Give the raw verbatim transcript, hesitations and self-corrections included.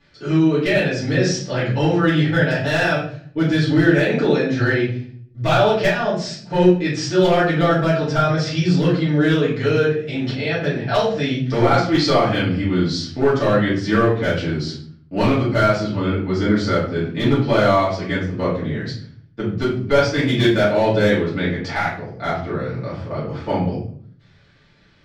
who again has missed like over a year and a half with this weird ankle injury. By all accounts, quote, it's still hard to guard Michael Thomas. He's looking really good in camp and healthy. The last we saw him, he was four targets, zero catches. One of the passes was intercepted in the playoffs against the Buccaneers. The the best thing he did that all day was make a tackle after a, a, a fumble.